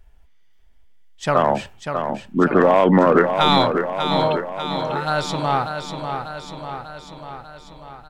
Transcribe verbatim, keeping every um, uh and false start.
sjálfur, sjálfur. Miklu almaður, almaður, almaður, almaður. Það er svona, það er svona, það er svona, það er svona, það er svona.